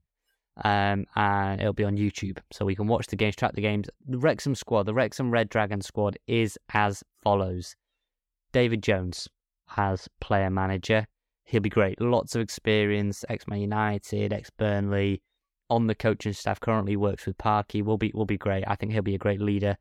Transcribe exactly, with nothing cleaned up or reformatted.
um, and it'll be on YouTube, so we can watch the games, track the games. The Wrexham squad, the Wrexham Red Dragon squad, is as follows: David Jones as player manager. He'll be great. Lots of experience, ex-Man United, ex-Burnley, on the coaching staff, currently works with Parky. Will be will be great. I think he'll be a great leader